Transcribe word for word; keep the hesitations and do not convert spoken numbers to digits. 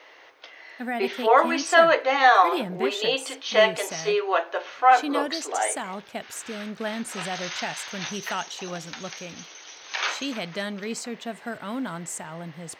Before we sew it down, we need to check and see what the front looks like. She noticed Sal kept stealing glances at her chest when he thought she wasn't looking. She had done research of her own on Sal and his